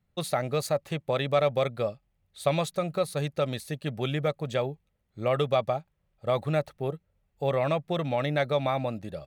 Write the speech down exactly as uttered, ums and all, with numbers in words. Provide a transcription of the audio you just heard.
ସାଙ୍ଗସାଥି ପରିବାରବର୍ଗ ସମସ୍ତଙ୍କ ସହିତ ମିଶିକି ବୁଲିବାକୁ ଯାଉ ଲଡ଼ୁବାବା, ରଘୁନାଥପୁର ଓ ରଣପୁର ମଣିନାଗ ମା ମନ୍ଦିର ।